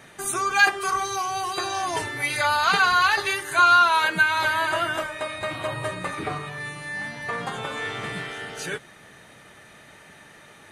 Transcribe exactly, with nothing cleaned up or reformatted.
सूरत रूबिया लिखाना